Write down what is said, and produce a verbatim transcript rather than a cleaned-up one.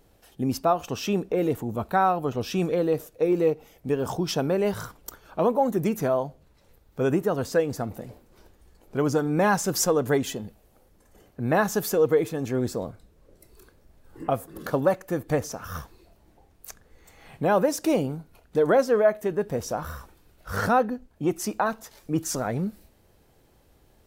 למספר שלושים אלף ובקר ו-שלושים אלף אלה ברכוש המלך. I won't go into detail, but the details are saying something. That it was a massive celebration, a massive celebration in Jerusalem of collective Pesach. Now this king that resurrected the Pesach, Chag Yetziat Mitzrayim,